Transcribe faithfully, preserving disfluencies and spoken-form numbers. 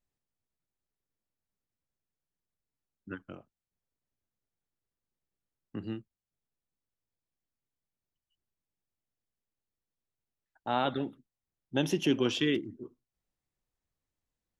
D'accord. Mhm. Ah, donc, même si tu es gaucher, il faut-